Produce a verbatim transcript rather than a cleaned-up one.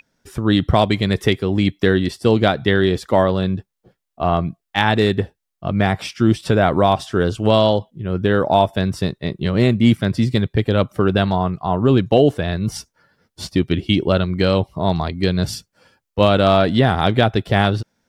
three probably going to take a leap there. You still got Darius Garland, um, added uh, Max Strus to that roster as well. You know, their offense and, and you know and defense, he's going to pick it up for them on on really both ends. Stupid Heat let him go. Oh my goodness. But uh, yeah, I've got the Cavs